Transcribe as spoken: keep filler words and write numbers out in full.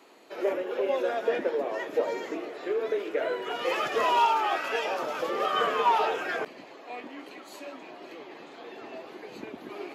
Running in the second last place, the two amigos. Oh, you can send it.